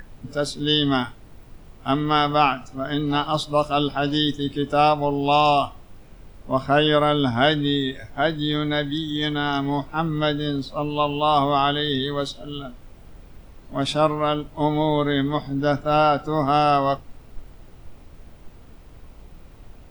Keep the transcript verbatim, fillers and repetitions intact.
تسليما. أما بعد، فإن أصدق الحديث كتاب الله، وخير الهدي هدي نبينا محمد صلى الله عليه وسلم، وشر الأمور محدثاتها